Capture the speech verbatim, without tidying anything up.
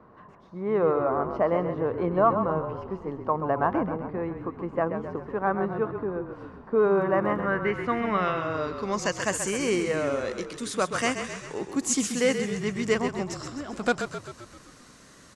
Ce qui est euh, un challenge énorme puisque c'est le temps de la marée, donc euh, il faut que les services, au fur et à mesure que, que la mer descend, euh, commencent à tracer et, euh, et que tout soit prêt au coup de sifflet du début des rencontres. On peut pas...